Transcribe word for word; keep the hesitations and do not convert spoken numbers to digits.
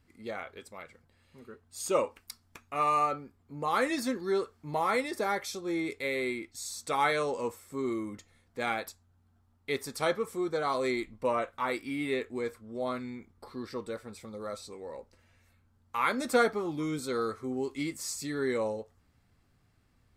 Yeah, it's my turn. Okay. So, um, mine isn't real. Mine is actually a style of food that it's a type of food that I'll eat, but I eat it with one crucial difference from the rest of the world. I'm the type of loser who will eat cereal